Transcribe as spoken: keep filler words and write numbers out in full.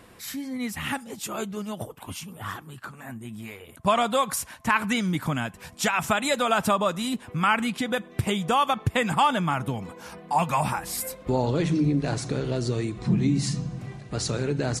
چیزی نیست، همه جای دنیا خودکشی هم میکنن دیگه. پارادوکس تقدیم میکند جعفری دولت‌آبادی، مردی که به پیدا و پنهان مردم آگاه است. واقعش میگیم دستگاه قضایی، پلیس و سایر دست